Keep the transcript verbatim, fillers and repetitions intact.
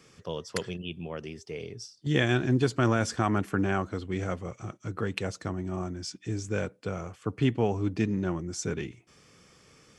It's what we need more these days. Yeah, and, and just my last comment for now, because we have a, a great guest coming on, is is that uh, for people who didn't know in the city,